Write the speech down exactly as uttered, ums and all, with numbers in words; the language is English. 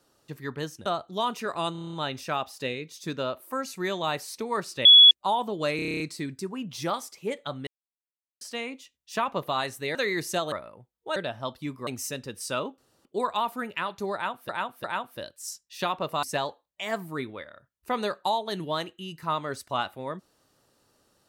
of your business. Uh, launch your online shop stage to the first real-life store stage, all the way to did we just hit a million stage? Shopify's there. Whether you're selling whether to help you grow scented soap or offering outdoor outfit, outfit outfits, Shopify sell everywhere. From their all-in-one e-commerce platform